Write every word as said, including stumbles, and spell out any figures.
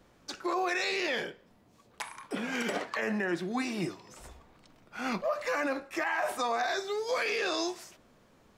Screw it in. And there's wheels. What kind of castle has wheels?